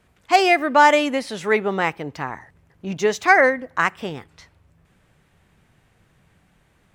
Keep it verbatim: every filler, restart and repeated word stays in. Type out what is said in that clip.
Hey everybody, this is Reba McEntire. You just heard I Can't.